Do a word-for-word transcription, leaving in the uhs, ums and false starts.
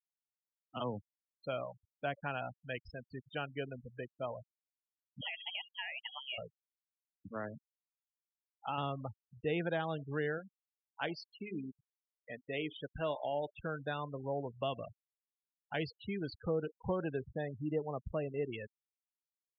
Oh, so that kind of makes sense too. John Goodman's a big fella. Right. Um, David Alan Grier, Ice Cube, and Dave Chappelle all turned down the role of Bubba. Ice Cube is quoted, quoted as saying he didn't want to play an idiot,